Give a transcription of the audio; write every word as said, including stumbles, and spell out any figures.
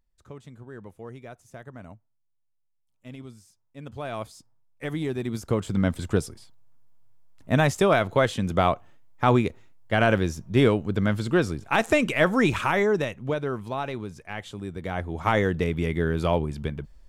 coaching career before he got to Sacramento, and he was in the playoffs every year that he was the coach of the Memphis Grizzlies. And I still have questions about how he got out of his deal with the Memphis Grizzlies. I think every hire that, whether Vlade was actually the guy who hired Dave Joerger, has always been to